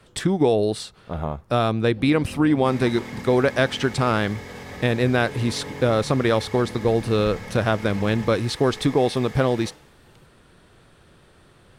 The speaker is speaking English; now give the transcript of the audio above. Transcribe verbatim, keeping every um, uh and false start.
two goals. Uh-huh. Um, they beat them three one to go to extra time. And in that, he uh, somebody else scores the goal to, to have them win. But he scores two goals from the penalties.